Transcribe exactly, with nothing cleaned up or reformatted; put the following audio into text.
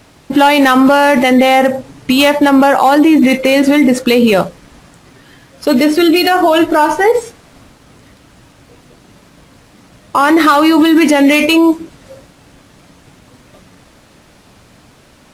employee number, then their P F number, all these details will display here. So this will be the whole process on how you will be generating